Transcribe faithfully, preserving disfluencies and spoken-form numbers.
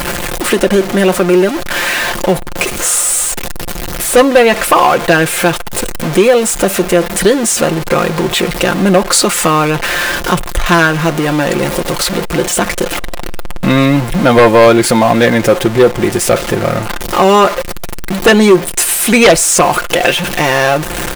och flyttade hit med hela familjen. Och sen blev jag kvar därför att dels därför att jag trivs väldigt bra i Botkyrka, men också för att här hade jag möjlighet att också bli politiskt aktiv. Mm, men vad var liksom anledningen till att du blev politiskt aktiv här då? Ja, den är ju fler saker. Eh,